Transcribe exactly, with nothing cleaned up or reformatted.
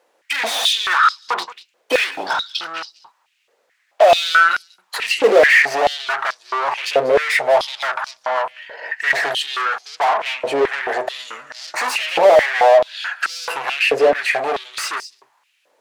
电视啊，或者电影啊，呃，最近一段时间感觉好像没有什么好看的电视剧、网剧或者是电影。之前的话，我挺长时间的《权力的游戏》，